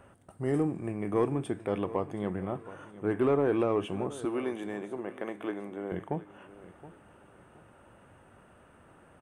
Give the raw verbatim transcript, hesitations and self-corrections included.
மேலும் நீங்கள் கவர்மெண்ட் செக்டாரில் பார்த்தீங்க அப்படின்னா ரெகுலராக எல்லா வருஷமும் சிவில் இன்ஜினியரிங்கும் மெக்கானிக்கல் இன்ஜினியரிங்கும்